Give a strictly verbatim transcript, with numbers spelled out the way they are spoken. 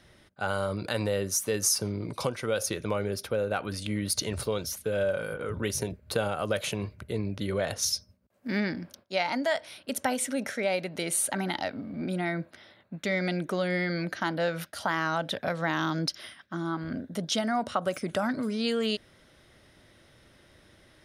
Um, and there's there's some controversy at the moment as to whether that was used to influence the recent uh, election in the U S. Mm, yeah, and the, it's basically created this, I mean, uh, you know, doom and gloom kind of cloud around um, the general public who don't really